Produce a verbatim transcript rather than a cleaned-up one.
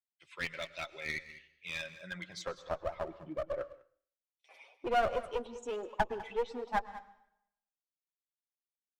to frame it up that way, and, and then we can start to talk about how we can do that better. You know, it's interesting. I think traditionally talk